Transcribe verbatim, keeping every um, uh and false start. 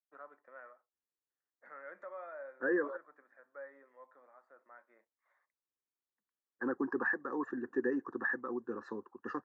رهاب اجتماعي بقى. انت بقى ايوه الفترة اللي كنت بتحبها ايه؟ المواقف اللي حصلت معاك ايه؟ انا كنت بحب قوي في الابتدائي، كنت بحب قوي الدراسات، كنت شاطر